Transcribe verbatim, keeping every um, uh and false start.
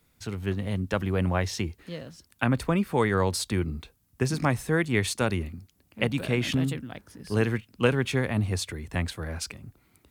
sort of in, in W N Y C. Yes. I'm a twenty-four-year-old student. This is my third year studying. Education, like liter- literature, and history. Thanks for asking.